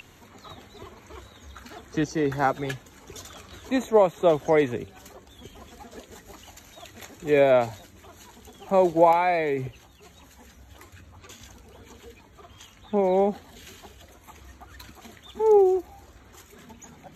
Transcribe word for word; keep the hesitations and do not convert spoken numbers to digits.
Jesse, help me. This rod's so crazy. Yeah. Oh, why? Oh. Oh.